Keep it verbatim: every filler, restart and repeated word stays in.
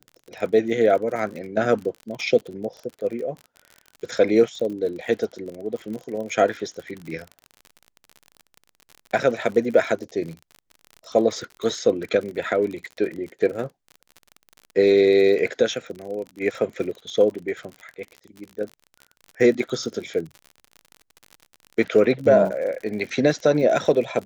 الحباية دي هي عبارة عن إنها بتنشط المخ بطريقة بتخليه يوصل للحتت اللي موجودة في المخ اللي هو مش عارف يستفيد بيها. أخد الحباية دي بقى حد تاني، خلص القصة اللي كان بيحاول يكتبها، إيه اكتشف إن هو بيفهم في الاقتصاد وبيفهم في حاجات كتير جدا. هي دي قصة الفيلم، بتوريك بقى إن في ناس تانية أخدوا الحباية